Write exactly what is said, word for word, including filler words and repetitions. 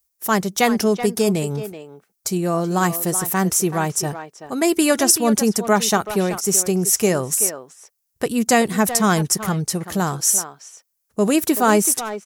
find a gentle, find a gentle beginning, beginning to your to life your as life a fantasy, as a fantasy writer. writer. Or maybe you're just maybe wanting you're just to brush up, brush your, existing your existing skills, skills but you don't, but have, you don't time have time to come to a class. class. Well, we've devised, well, we've devised